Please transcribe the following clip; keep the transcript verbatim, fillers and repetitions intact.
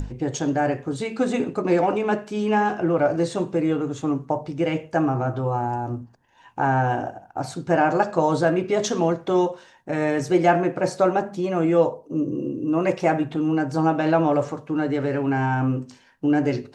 Mi piace andare così, così come ogni mattina. Allora, adesso è un periodo che sono un po' pigretta, ma vado a, a, a superare la cosa. Mi piace molto eh, svegliarmi presto al mattino. Io mh, non è che abito in una zona bella, ma ho la fortuna di avere una, una del-